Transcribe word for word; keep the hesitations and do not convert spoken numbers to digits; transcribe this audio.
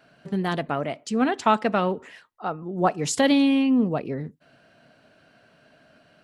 than that about it. Do you want to talk about um, what you're studying, what you're